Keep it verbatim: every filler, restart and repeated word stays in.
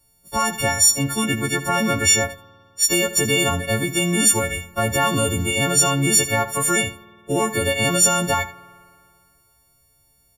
Podcasts included with your Prime membership. Stay up to date on everything newsworthy by downloading the Amazon Music app for free, or go to amazon dot com.